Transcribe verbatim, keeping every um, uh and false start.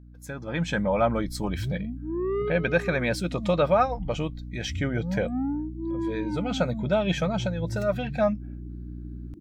לייצר דברים שהם מעולם לא ייצרו לפני. Okay? בדרך כלל הם יעשו את אותו דבר, פשוט ישקיעו יותר. וזה אומר שהנקודה הראשונה שאני רוצה להעביר כאן,